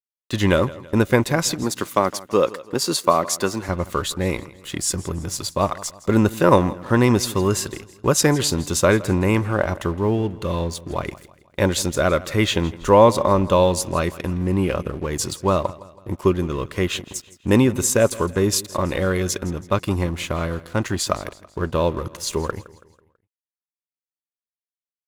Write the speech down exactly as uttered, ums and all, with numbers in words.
Did you know? In the Fantastic Mister Fox book, Missus Fox doesn't have a first name. She's simply Missus Fox. But in the film, her name is Felicity. Wes Anderson decided to name her after Roald Dahl's wife. Anderson's adaptation draws on Dahl's life in many other ways as well, including the locations. Many of the sets were based on areas in the Buckinghamshire countryside, where Dahl wrote the story.